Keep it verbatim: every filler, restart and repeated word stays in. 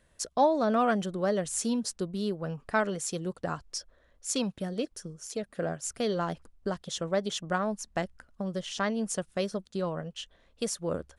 all an orange dweller seems to be when carelessly looked at, simply a little circular, scale-like, blackish or reddish-brown speck on the shining surface of the orange, his world.